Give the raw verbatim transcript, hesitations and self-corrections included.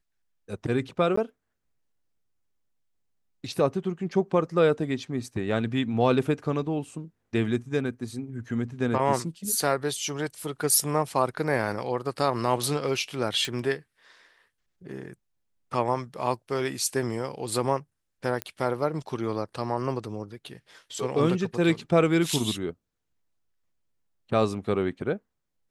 Ya terakkiperver işte Atatürk'ün çok partili hayata geçme isteği. Yani bir muhalefet kanadı olsun, devleti denetlesin, hükümeti Tamam, denetlesin ki Serbest Cumhuriyet Fırkası'ndan farkı ne yani? Orada tamam nabzını ölçtüler. Şimdi e, tamam halk böyle istemiyor. O zaman terakkiperver mi kuruyorlar? Tam anlamadım oradaki. Sonra onu da önce kapatıyorlar. terakkiperveri kurduruyor Kazım Karabekir'e.